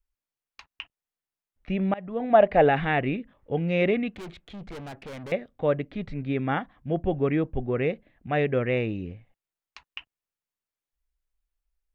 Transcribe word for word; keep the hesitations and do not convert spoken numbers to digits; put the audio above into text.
Thim maduong' mar Kalahari ong'ere nikech kite makende kod kit ngima mopogore opogore mayudore e iye.